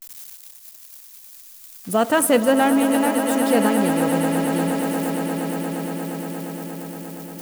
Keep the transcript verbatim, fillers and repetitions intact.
Zaten sebzeler, meyveler de Türkiye'den geliyor benim bildiğim.